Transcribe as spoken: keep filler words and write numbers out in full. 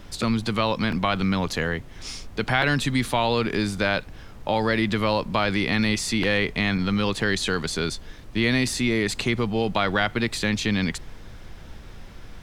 systems development by the military. The pattern to be followed is that already developed by the N A C A and the military services. The N A C A is capable by rapid extension and ex-